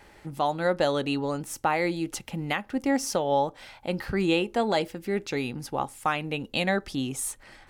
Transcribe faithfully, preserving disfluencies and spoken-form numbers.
Vulnerability will inspire you to connect with your soul and create the life of your dreams while finding inner peace,